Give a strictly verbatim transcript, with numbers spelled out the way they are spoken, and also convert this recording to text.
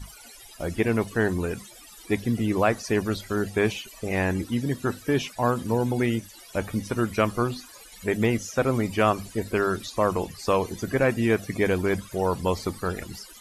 uh, get an aquarium lid. They can be lifesavers for your fish, and even if your fish aren't normally uh, considered jumpers, they may suddenly jump if they're startled. So it's a good idea to get a lid for most aquariums.